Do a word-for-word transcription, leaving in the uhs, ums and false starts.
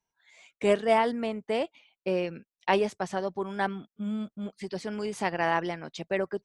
que realmente eh, hayas pasado por una m- m- situación muy desagradable anoche, pero que